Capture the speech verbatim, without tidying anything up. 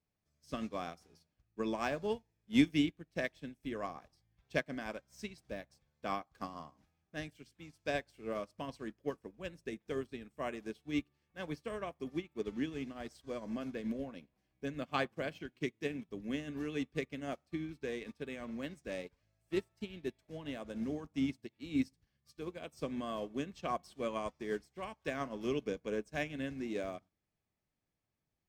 sunglasses. Reliable U V protection for your eyes. Check them out at c specs dot com. Thanks for C-Specs for a sponsor report for Wednesday, Thursday, and Friday this week. Now, we started off the week with a really nice swell on Monday morning. Then the high pressure kicked in with the wind really picking up Tuesday and today on Wednesday. fifteen to twenty out of the northeast to east. Still got some uh, wind chop swell out there. It's dropped down a little bit, but it's hanging in the uh,